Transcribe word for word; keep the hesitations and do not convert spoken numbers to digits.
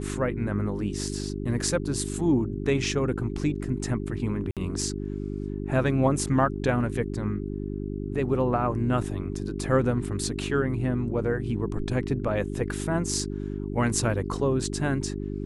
frighten them in the least, and except as food, they showed a complete contempt for human beings. Having once marked down a victim, they would allow nothing to deter them from securing him, whether he were protected by a thick fence or inside a closed tent,